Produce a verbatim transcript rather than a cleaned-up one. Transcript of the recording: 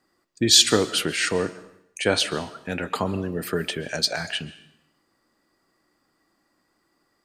These strokes were short, gestural, and are commonly referred to as action.